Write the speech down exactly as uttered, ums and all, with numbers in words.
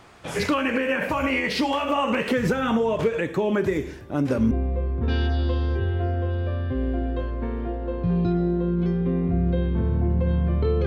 It's going to be the funniest show ever because I'm all about the comedy and the...